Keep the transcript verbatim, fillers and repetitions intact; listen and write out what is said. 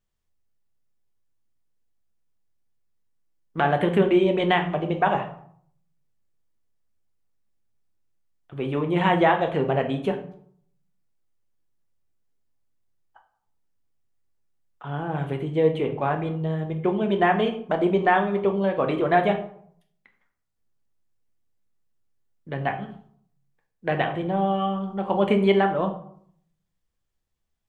Bạn là thường thường đi miền nào, bạn đi miền Bắc à? Ví dụ như Hà Giang các thứ bạn đã đi chưa? À vậy thì giờ chuyển qua miền à, miền Trung với miền Nam đi, bạn đi miền Nam với miền Trung là có đi chỗ nào chưa? Đà Nẵng. Đà Nẵng thì nó nó không có thiên nhiên lắm đúng không?